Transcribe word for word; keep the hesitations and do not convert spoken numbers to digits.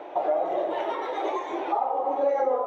Aku tidak